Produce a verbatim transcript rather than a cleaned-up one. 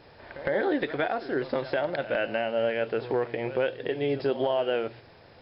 Apparently the capacitors don't sound that bad now that I got this working, but it needs a lot of